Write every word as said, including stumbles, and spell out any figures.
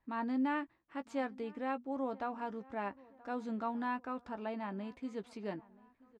मानोना हाथियार दैग्रा बर' दावहारुफ्रा गावजों गावना गावथारलायनानै थैजोबसिगोन।